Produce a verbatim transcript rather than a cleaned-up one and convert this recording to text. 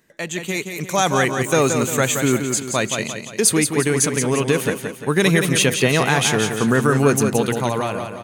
Educate and collaborate with those in the fresh food supply chain. This week, we're doing something a little different. We're going to hear from Chef Daniel Asher from River and Woods in Boulder, Colorado.